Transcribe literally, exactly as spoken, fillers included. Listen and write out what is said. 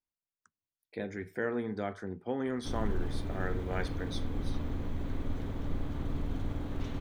Kadri Fairley and Doctor Napoleon Saunders are the vice principals.